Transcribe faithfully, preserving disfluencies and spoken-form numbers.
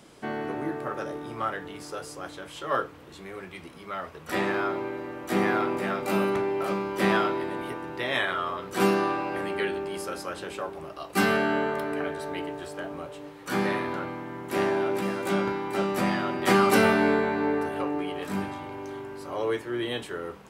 The weird part about that E minor, D sus slash F sharp is you may want to do the E minor with a down, down, down, up, up, down, and then hit the down, and then go to the D sus slash F sharp on the up. Kind of just make it just that much. Down, down, down, up, up, down, down, to help lead into the G. So all the way through the intro.